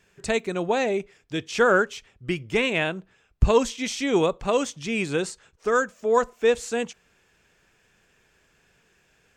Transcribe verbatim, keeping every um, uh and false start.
taken away, the church began post-Yeshua, post-Jesus, third, fourth, fifth century.